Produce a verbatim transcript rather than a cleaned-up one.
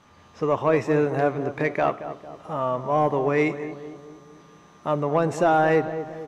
so the hoist isn't having to pick up um, all the weight on the one side.